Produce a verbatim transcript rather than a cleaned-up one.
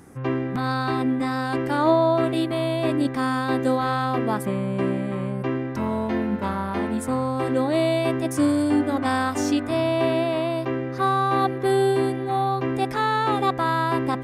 真ん中折り目に角合わせ、とんがり揃えてつ伸ばして、